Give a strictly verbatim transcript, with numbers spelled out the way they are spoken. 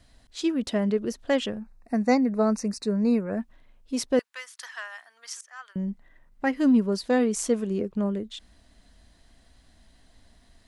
She returned it with pleasure, and then advancing still nearer, he spoke both to her and Missus Allen, by whom he was very civilly acknowledged.